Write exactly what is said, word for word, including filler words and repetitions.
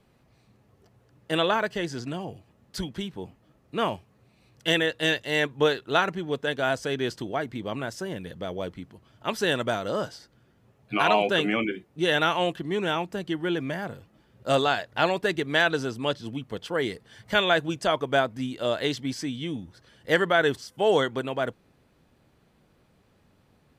In a lot of cases, no. To people, no. And, and and but a lot of people think I say this to white people. I'm not saying that about white people. I'm saying about us. In our I don't own think, community. Yeah, in our own community, I don't think it really matters a lot. I don't think it matters as much as we portray it. Kind of like we talk about the uh, H B C Us. Everybody's for it, but nobody.